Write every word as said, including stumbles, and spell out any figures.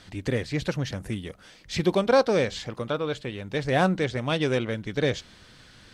veintitrés. Y esto es muy sencillo. Si tu contrato es, el contrato de este oyente, es de antes de mayo del veintitrés,